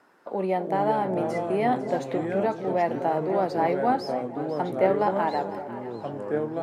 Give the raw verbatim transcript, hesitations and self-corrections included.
Orientada a migdia, d'estructura coberta a dues aigües, amb teula àrab.